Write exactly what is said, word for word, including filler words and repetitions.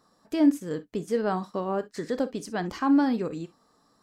电子笔记本和纸质的笔记本，它们有一